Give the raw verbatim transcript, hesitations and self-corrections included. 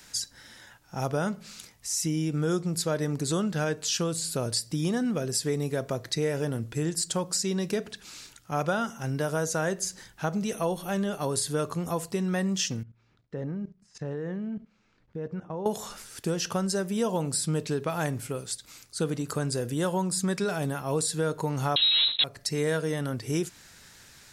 Aber sie mögen zwar dem Gesundheitsschutz dort dienen, weil es weniger Bakterien und Pilztoxine gibt, aber andererseits haben die auch eine Auswirkung auf den Menschen. Denn Zellen werden auch durch Konservierungsmittel beeinflusst. So wie die Konservierungsmittel eine Auswirkung haben auf Bakterien und Hefe,